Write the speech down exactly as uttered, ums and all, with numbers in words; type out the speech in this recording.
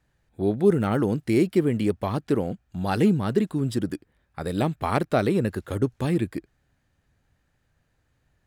ஒவ்வொரு நாளும் தேய்க்க வேண்டிய பாத்திரம் மலை மாதிரி குவிஞ்சிருது, அதெல்லாம் பார்த்தாலே எனக்கு கடுப்பா இருக்கு.